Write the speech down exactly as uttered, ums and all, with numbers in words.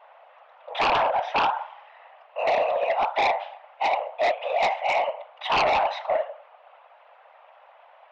Jalan Besar, menu of that, and A P S N Children's School.